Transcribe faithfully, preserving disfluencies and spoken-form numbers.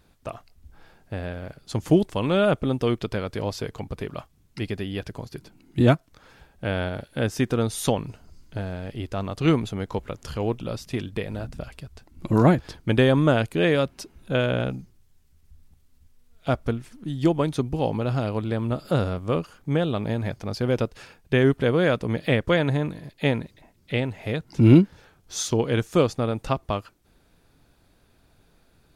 Eh, som fortfarande Apple inte har uppdaterat till A C-kompatibla. Vilket är jättekonstigt. Ja. Eh, sitter det en sån eh, i ett annat rum som är kopplat trådlöst till det nätverket. All right. Men det jag märker är att eh, Apple jobbar inte så bra med det här och lämna över mellan enheterna. Så jag vet att det jag upplever är att om jag är på en, en, en enhet mm. så är det först när den tappar